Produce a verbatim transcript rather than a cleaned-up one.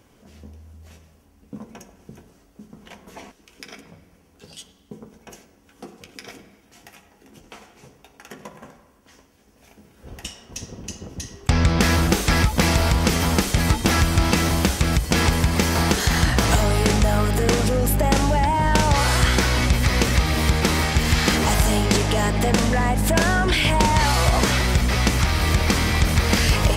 Them right from hell.